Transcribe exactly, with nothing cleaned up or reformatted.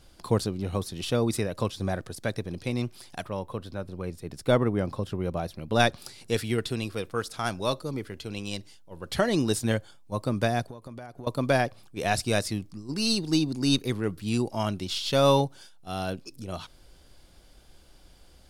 Of course, you're hosting the show. We say that culture is a matter of perspective and opinion. After all, culture is not the way they discovered it. We're on Culture Real Bias Real Black. If you're tuning for the first time, welcome. If you're tuning in or returning listener, welcome back, welcome back, welcome back. We ask you guys to leave, leave, leave a review on the show. Uh, you know,